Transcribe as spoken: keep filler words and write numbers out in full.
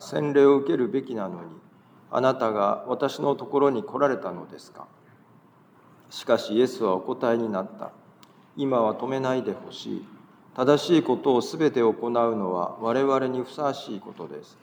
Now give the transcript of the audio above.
洗礼を受けるべきなのに、あなたが私のところに来られたのですか。しかしイエスはお答えになった。今は止めないでほしい。正しいことをすべて行うのは我々にふさわしいことです。